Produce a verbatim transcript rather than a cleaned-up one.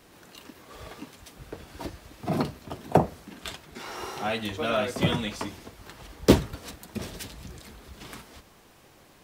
Айдешь, давай, сильный си.